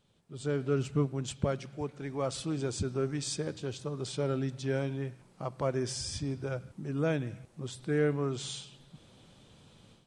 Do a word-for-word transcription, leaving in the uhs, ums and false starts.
Dos servidores públicos municipais de Cotriguaçu, exercedor vinte e sete, gestão da senhora Lidiane Aparecida Milani, nos termos